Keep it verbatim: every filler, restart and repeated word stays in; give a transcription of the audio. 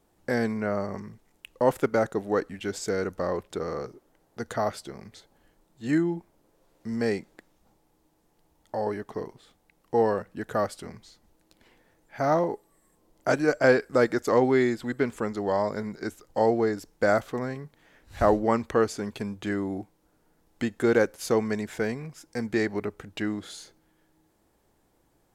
And um, off the back of what you just said about uh, the costumes, you make all your clothes or your costumes. How, I, I like, it's always, we've been friends a while, and it's always baffling how one person can do, be good at so many things and be able to produce